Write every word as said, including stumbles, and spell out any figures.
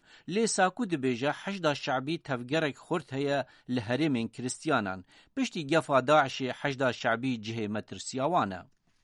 لی ساکو دبیجه حشد شعبی تفگرک خورد هیا لهرمین کریستیانان پشتی گفا داعش حشد شعبی جه مترسیاوانه.